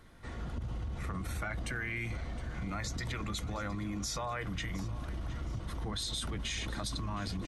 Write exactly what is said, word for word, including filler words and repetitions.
from factory. A nice digital display on the inside, which you can, of course, switch, customize, and